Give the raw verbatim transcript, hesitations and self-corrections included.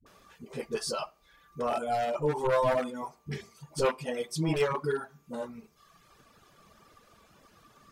pick this up. But uh, overall, you know, it's okay. It's mediocre. Um,